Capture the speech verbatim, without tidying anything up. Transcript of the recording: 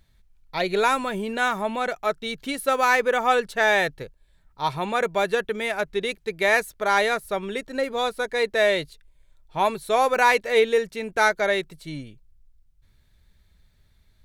अगिला महिना हमर अतिथिसभ आबि रहल छथि आ हमर बजटमे अतिरिक्त गैस प्रायः सम्मिलित नहि भऽ सकैत अछि। हम सब राति एहि लेल चिन्ता करैत छी।